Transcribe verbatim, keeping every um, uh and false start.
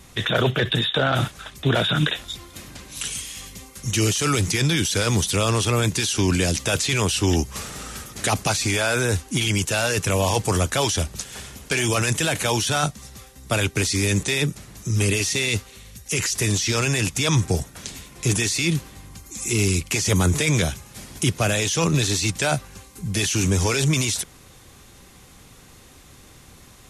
declaro petrista pura sangre. Yo eso lo entiendo, y usted ha demostrado no solamente su lealtad, sino su capacidad ilimitada de trabajo por la causa. Pero igualmente la causa para el presidente merece extensión en el tiempo, es decir, eh, que se mantenga, y para eso necesita de sus mejores ministros.